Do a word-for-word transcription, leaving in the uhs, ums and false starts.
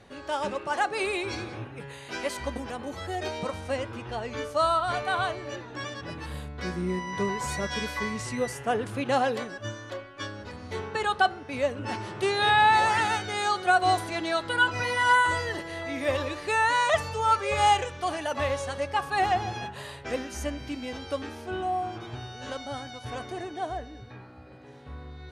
Para mí es como una mujer profética y fatal, pidiendo el sacrificio hasta el final. Pero también tiene otra voz, tiene otra piel, y el gesto abierto de la mesa de café, el sentimiento en flor, la mano fraternal.